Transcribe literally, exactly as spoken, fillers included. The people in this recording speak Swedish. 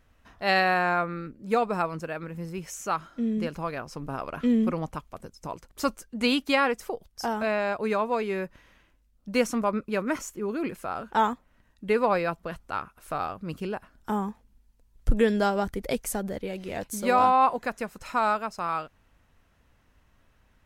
Um, jag behöver inte det, men det finns vissa mm. deltagare som behöver det. Mm. För de har tappat det totalt. Så att det gick jävligt fort. Ja. Uh, och jag var ju... Det som var jag mest orolig för, ja. det var ju att berätta för min kille. Ja. På grund av att ditt ex hade reagerat så. Ja, och att jag fått höra så här...